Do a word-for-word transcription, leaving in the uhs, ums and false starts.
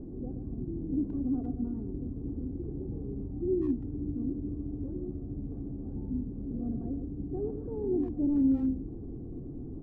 Please talk about what's mine. Mm. No? You want a bite? That looks so good on you.